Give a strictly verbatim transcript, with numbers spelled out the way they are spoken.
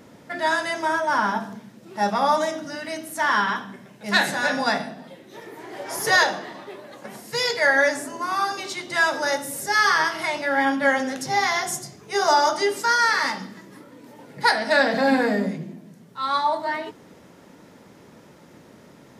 done in my life have all included psi in some way. So, I figure as long as you don't let psi hang around during the test, you'll all do fine. Hey, hey, hey. All right.